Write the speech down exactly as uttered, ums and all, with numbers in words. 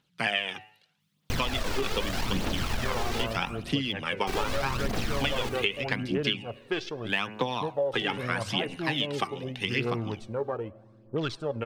แต่ตอนนี้ผมพูดตรงคนจีนที่ถามที่หมายความว่าไม่ยอมเทให้กันจริงๆแล้วก็พยายามหาเสียงให้อีกฝั่งเทให้ฝั่ง